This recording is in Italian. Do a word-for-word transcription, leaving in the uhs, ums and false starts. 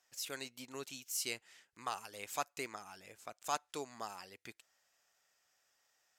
di notizie male, fatte male, fa- fatto male, più